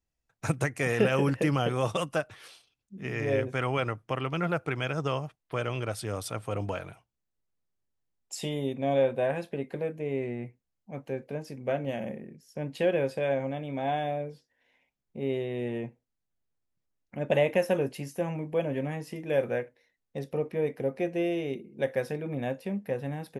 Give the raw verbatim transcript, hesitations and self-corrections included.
hasta que dé la última gota. Eh, Yes. Pero bueno, por lo menos las primeras dos fueron graciosas, fueron buenas. Sí, no, la verdad, las películas de Hotel Transilvania eh, son chéveres, o sea, son animadas. eh, Me parece que hasta los chistes son muy buenos. Yo no sé si la verdad es propio de, creo que es de la casa Illumination que hacen esas